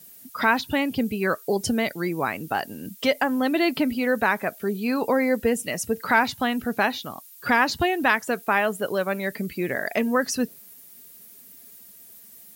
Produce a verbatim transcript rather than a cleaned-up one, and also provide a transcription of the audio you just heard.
CrashPlan can be your ultimate rewind button. Get unlimited computer backup for you or your business with CrashPlan Professional. CrashPlan backs up files that live on your computer and works with